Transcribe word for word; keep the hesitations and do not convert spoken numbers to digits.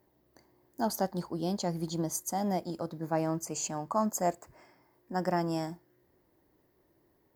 Na ostatnich ujęciach widzimy scenę i odbywający się koncert. Nagranie